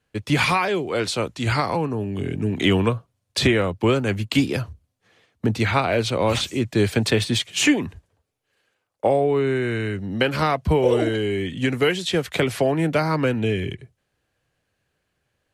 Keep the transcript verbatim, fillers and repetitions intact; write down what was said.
de har jo altså, de har jo nogle, øh, nogle evner til at både navigere, men de har altså også et øh, fantastisk syn. Og øh, man har på øh, University of California, der har man øh,